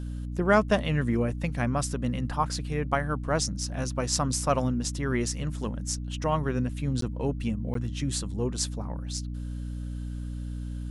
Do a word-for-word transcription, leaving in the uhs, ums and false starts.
Throughout that interview, I think I must have been intoxicated by her presence, as by some subtle and mysterious influence, stronger than the fumes of opium or the juice of lotus flowers.